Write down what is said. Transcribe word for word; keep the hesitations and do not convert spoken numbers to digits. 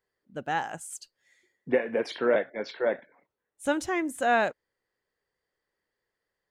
the best. Yeah, that's correct. That's correct. Sometimes uh,